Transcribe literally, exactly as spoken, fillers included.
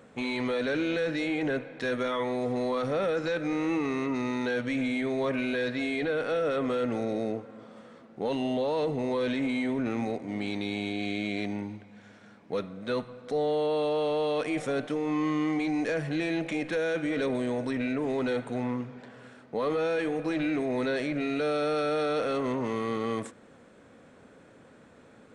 الذين اتبعوه وهذا النبي والذين آمنوا والله ولي المؤمنين ودت طائفة من أهل الكتاب لو يضلونكم وما يضلون إلا أنفسهم